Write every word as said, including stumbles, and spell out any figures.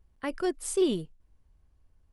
I could see.